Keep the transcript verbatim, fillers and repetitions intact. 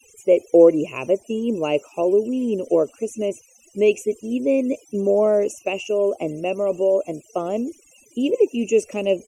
that already have a theme, like Halloween or Christmas, makes it even more special and memorable and fun, even if you just kind of